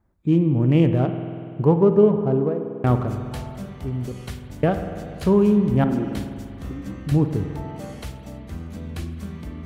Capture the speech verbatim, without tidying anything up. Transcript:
ᱤᱧ ᱢᱚᱱᱮᱭᱮᱫᱟ ᱜᱚᱜᱚ ᱫᱚ ᱦᱟᱞᱣᱟᱭ ᱵᱮᱱᱟᱣ ᱠᱟᱱᱟ, ᱤᱧ ᱫᱚ ᱥᱳ ᱤᱧ ᱧᱟᱢ ᱞᱮᱫᱟ ᱢᱩ ᱛᱮ᱾